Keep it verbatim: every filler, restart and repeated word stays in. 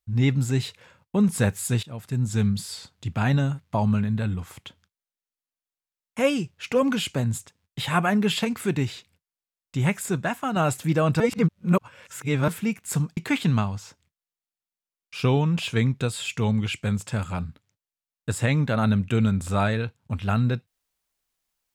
neben sich und setzt sich auf den Sims. Die Beine baumeln in der Luft. »Hey, Sturmgespenst, ich habe ein Geschenk für dich. Die Hexe Befana ist wieder unter dem Nosgeber fliegt zum Küchenmaus.« Schon schwingt das Sturmgespenst heran. Es hängt an einem dünnen Seil und landet